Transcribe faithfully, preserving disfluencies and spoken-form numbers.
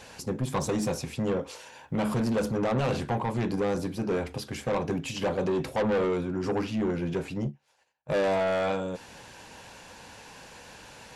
Disney plus, enfin ça y est, ça s'est fini euh, mercredi de la semaine dernière. J'ai pas encore vu les deux derniers épisodes, d'ailleurs, je sais pas ce que je fais. Alors d'habitude, je l'ai regardé les trois, mais euh, le jour J, euh, j'ai déjà fini. Euh...